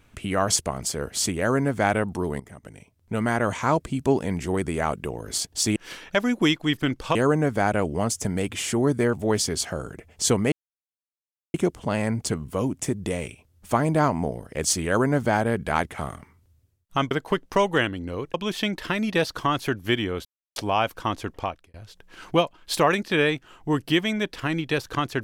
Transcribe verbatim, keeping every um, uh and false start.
P R sponsor, Sierra Nevada Brewing Company. No matter how people enjoy the outdoors, see, every week we've been pu- Sierra Nevada wants to make sure their voice is heard. So make a plan to vote today. Find out more at sierra nevada dot com. Um, with a quick programming note, publishing Tiny Desk Concert Videos live concert podcast. Well, starting today, we're giving the Tiny Desk Concert